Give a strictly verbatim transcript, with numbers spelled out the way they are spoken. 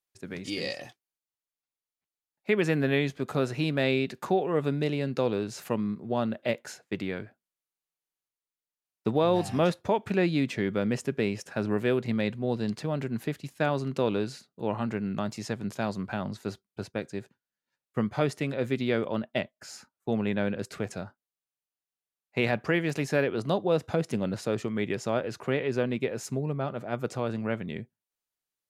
The Beast. Yeah. He was in the news because he made a quarter of a million dollars from one X video. The world's Mad. most popular YouTuber, Mister Beast, has revealed he made more than two hundred fifty thousand dollars, or one hundred ninety-seven thousand pounds for perspective, from posting a video on X, formerly known as Twitter. He had previously said it was not worth posting on the social media site as creators only get a small amount of advertising revenue.